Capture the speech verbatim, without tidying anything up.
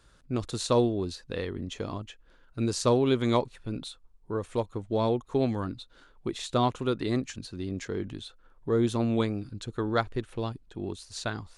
Not a soul was there in charge, and the sole living occupants were a flock of wild cormorants which, startled at the entrance of the intruders, rose on wing and took a rapid flight towards the south.